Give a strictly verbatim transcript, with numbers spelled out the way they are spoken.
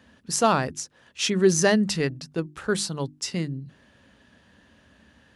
Besides, she resented the personal tin.